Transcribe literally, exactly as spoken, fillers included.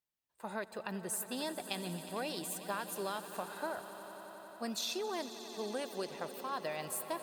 for her to understand and embrace God's love for her. When she went to live with her father and stepfather,